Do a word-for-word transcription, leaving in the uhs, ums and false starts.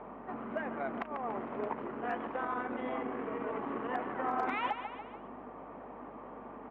Left arm in, left arm in.